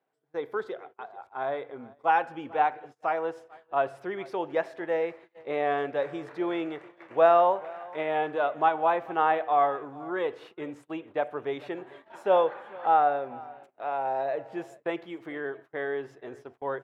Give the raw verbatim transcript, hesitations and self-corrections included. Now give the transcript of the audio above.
say, first, I, I am glad to be back. Silas uh, is three weeks old yesterday, and uh, he's doing well. And uh, my wife and I are rich in sleep deprivation. So um, uh, just thank you for your prayers and support.